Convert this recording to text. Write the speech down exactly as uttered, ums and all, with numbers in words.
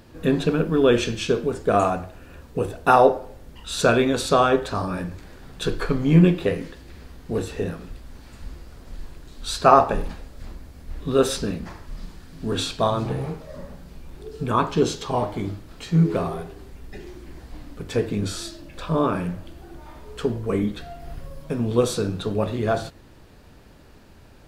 intimate relationship with God without setting aside time to communicate with Him. Stopping, listening, responding. Not just talking to God, but taking time to wait and listen to what He has to say.